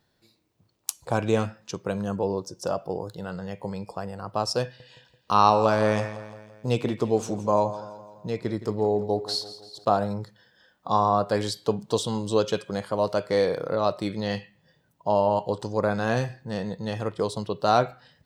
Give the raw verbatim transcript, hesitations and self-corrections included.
kardia, čo pre mňa bolo cca pol hodina na nejakom incline na páse. Ale niekedy to bol futbal, niekedy to bol box, sparring. A, takže to, to som z začiatku nechával také relatívne o, otvorené, ne, nehrotil som to tak.